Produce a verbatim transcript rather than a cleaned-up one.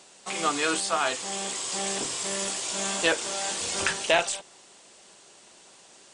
On the other side. Yep. That's